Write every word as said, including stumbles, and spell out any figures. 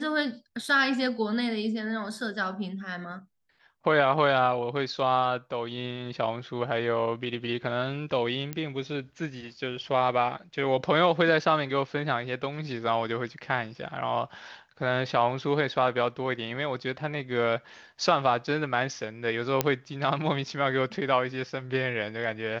是会刷一些国内的一些那种社交平台吗？会啊会啊，我会刷抖音、小红书，还有哔哩哔哩。可能抖音并不是自己就是刷吧，就是我朋友会在上面给我分享一些东西，然后我就会去看一下。然后可能小红书会刷的比较多一点，因为我觉得它那个算法真的蛮神的，有时候会经常莫名其妙给我推到一些身边人，就感觉